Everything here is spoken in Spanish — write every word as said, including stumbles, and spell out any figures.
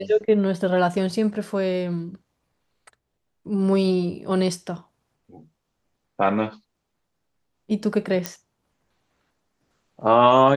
Creo que nuestra relación siempre fue muy honesta. Sana. ¿Y tú qué crees? Ah,